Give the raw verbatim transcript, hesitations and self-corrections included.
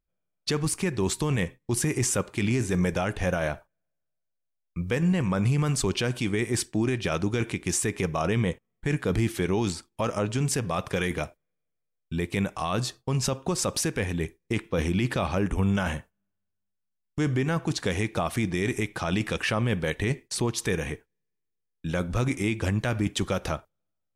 जब उसके दोस्तों ने उसे इस सब के लिए जिम्मेदार ठहराया। बेन ने मन ही मन सोचा कि वे इस पूरे जादूगर के किस्से के बारे में फिर कभी फिरोज और अर्जुन से बात करेगा, लेकिन आज उन सबको सबसे पहले एक पहेली का हल ढूंढना है। वे बिना कुछ कहे काफी देर एक खाली कक्षा में बैठे सोचते रहे। लगभग एक घंटा बीत चुका था।